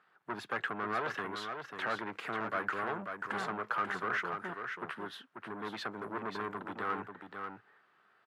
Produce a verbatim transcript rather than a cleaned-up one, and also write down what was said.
with respect to, among other things, targeted killing by drone, which was somewhat controversial, which was which was maybe something that wouldn't have been able to be done